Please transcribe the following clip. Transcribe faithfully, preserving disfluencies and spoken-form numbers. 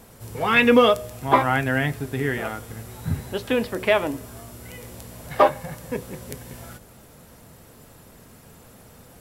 Wind them up. Come on, Ryan, they're anxious to hear you out there. This tune's for Kevin.